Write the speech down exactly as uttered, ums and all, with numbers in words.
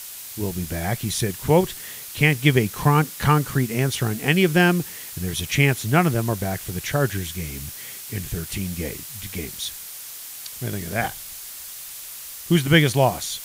will be back. He said, quote, can't give a con- concrete answer on any of them, and there's a chance none of them are back for the Chargers game in thirteen ga- games. What do you think of that? Who's the biggest loss?